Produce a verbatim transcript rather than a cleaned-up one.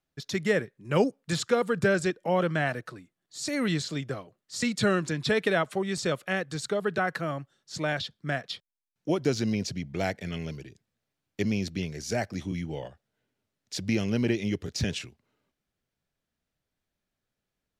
to get it. Nope. Discover does it automatically. Seriously, though. See terms and check it out for yourself at discover.com slash match. What does it mean to be black and unlimited? It means being exactly who you are. To be unlimited in your potential.